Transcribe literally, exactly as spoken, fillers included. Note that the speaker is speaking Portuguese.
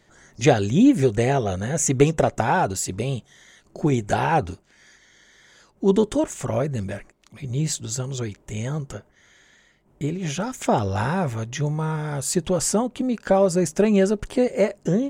de alívio dela, né? Se bem tratado, se bem cuidado. O doutor Freudenberg, no início dos anos oitenta, ele já falava de uma situação que me causa estranheza, porque é